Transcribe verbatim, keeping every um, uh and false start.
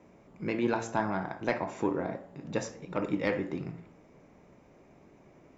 maybe last time lah lack of food right just got to eat everything